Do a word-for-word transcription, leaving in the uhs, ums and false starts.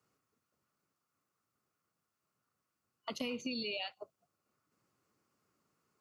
अच्छा इसीलिए